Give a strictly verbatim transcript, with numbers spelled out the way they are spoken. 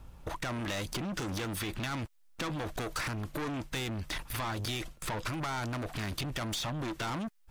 một trăm lẻ chín thường dân Việt Nam trong một cuộc hành quân tìm và diệt vào tháng ba năm một nghìn chín trăm sáu mươi tám